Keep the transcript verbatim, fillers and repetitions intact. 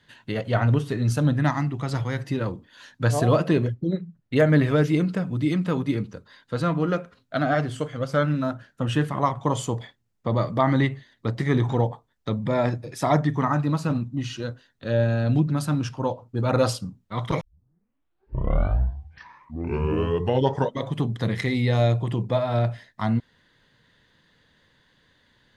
يعني بص، الانسان مننا عنده كذا هوايه كتير قوي، بس اه. الوقت بيكون يعمل الهوايه دي امتى ودي امتى ودي امتى. فزي ما بقول لك، انا قاعد الصبح مثلا، فمش هينفع العب كوره الصبح، فبعمل ايه؟ بتجه للقراءه. طب بقى ساعات بيكون عندي مثلا مش آه، مود مثلا مش قراءه، بيبقى الرسم اكتر. آه، بقعد اقرا بقى كتب تاريخيه، كتب بقى عن